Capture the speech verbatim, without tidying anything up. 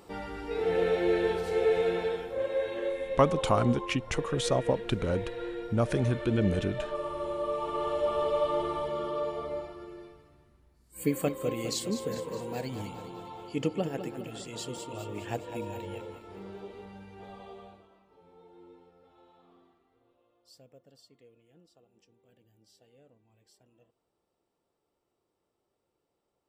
By the time that she took herself up to bed, nothing had been emitted. Vivat for Yesus, for Maria. Hiduplah hati kudus Yesus melalui hati Maria. Sahabat Resideunian, salam jumpa dengan saya Romo Alexander.